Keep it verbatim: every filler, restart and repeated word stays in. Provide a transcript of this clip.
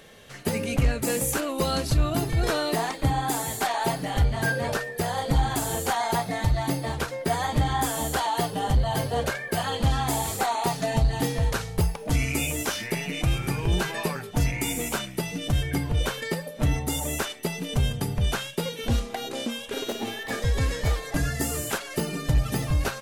دقيقة بس واشوفها. لا لا لا لا لا لا